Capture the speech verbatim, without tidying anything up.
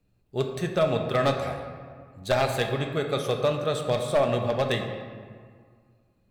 ଉତ୍ଥିତ ମୁଦ୍ରଣ ଥାଏ, ଯାହା ସେଗୁଡ଼ିକୁ ଏକ ସ୍ୱତନ୍ତ୍ର ସ୍ପର୍ଶ ଅନୁଭବ ଦେଇଥାଏ।